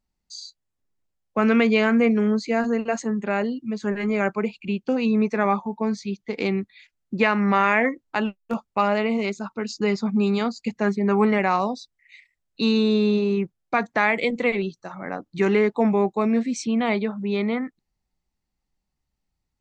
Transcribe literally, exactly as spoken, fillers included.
Cuando me llegan denuncias de la central, me suelen llegar por escrito y mi trabajo consiste en llamar a los padres de esas pers- de esos niños que están siendo vulnerados y pactar entrevistas, ¿verdad? Yo le convoco en mi oficina, ellos vienen